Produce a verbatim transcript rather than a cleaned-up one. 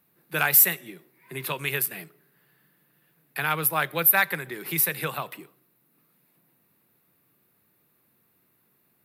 that I sent you. And he told me his name. And I was like, what's that gonna do? He said, he'll help you.